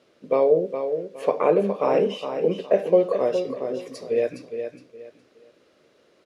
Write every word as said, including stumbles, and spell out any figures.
Bau vor allem reich und erfolgreich im Beruf zu werden.